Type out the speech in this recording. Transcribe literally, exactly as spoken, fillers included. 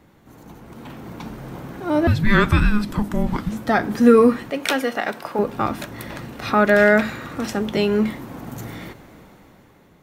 Oh, that's weird. I thought it was purple. It's dark blue. I think because there's like a coat of powder or something.